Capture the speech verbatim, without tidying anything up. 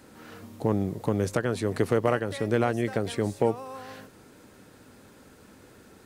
con, con esta canción que fue para Canción del Año y Canción Pop.